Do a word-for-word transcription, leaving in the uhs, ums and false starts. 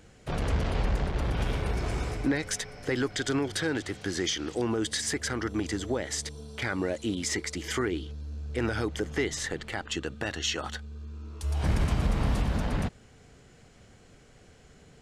Next, they looked at an alternative position almost six hundred meters west, camera E sixty-three, in the hope that this had captured a better shot.